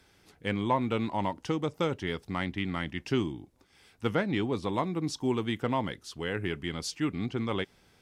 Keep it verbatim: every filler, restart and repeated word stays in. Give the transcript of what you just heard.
in London on October thirtieth, nineteen ninety-two. The venue was the London School of Economics, where he had been a student in the late